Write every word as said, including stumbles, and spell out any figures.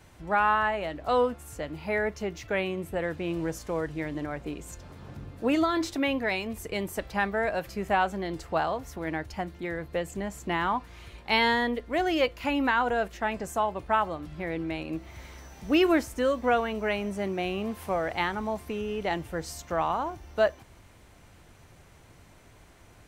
rye and oats and heritage grains that are being restored here in the Northeast. We launched Maine Grains in September of two thousand twelve, so we're in our tenth year of business now. And really it came out of trying to solve a problem here in Maine. We were still growing grains in Maine for animal feed and for straw, but